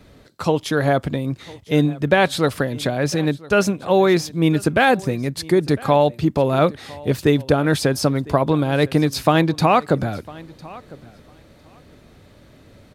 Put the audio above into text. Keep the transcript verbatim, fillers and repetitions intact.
culture happening in the Bachelor franchise, and it doesn't always mean it's a bad thing. It's good to call people out if they've done or said something problematic, and it's fine to talk about.